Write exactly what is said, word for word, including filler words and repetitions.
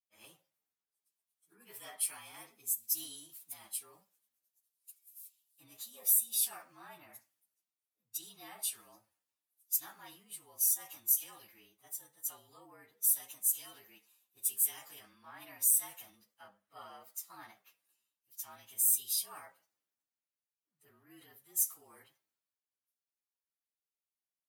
Okay? The root of that triad is D natural. In the key of C sharp minor, D natural is not my usual second scale degree. That's a, that's a lowered second scale degree. It's exactly a minor second above tonic. If tonic is C sharp, the root of this chord